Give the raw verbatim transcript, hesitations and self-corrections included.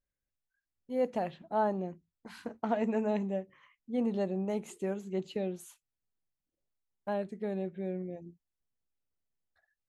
Yeter. Aynen. Aynen öyle. Yenilerini next diyoruz, geçiyoruz. Artık öyle yapıyorum yani.